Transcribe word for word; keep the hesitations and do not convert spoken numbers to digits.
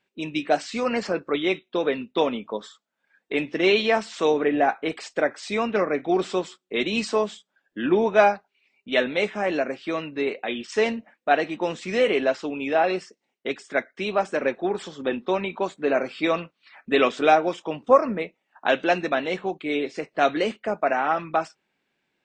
indicaciones al proyecto Bentónicos, entre ellas sobre la extracción de los recursos erizos, luga y almeja en la región de Aysén para que considere las unidades extractivas de recursos bentónicos de la región de los lagos conforme al plan de manejo que se establezca para ambas